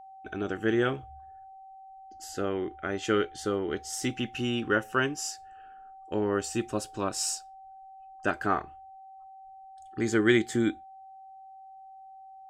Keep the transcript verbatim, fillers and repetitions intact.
another video. So I show so it's C P P reference or C plus plus dot com. These are really two